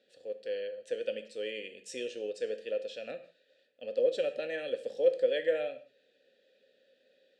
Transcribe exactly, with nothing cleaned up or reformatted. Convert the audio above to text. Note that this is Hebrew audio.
לפחות הצוות המקצועי הצהיר שהוא רוצה בתחילת השנה. המטרות של נתניה לפחות כרגע